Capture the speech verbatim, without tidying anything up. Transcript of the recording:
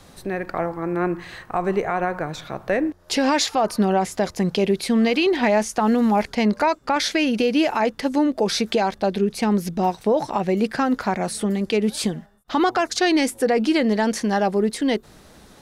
ները կարողանան ավելի արագ աշխատեն։ Չհաշված նորաստեղծ ընկերություններին Հայաստանում արդեն կա կաշվե իրերի, այդ թվում կոշիկի արտադրությամբ զբաղվող ավելի քան քառասուն ընկերություն։ Համակարգչային այս ծրագիրը նրանց հնարավորություն է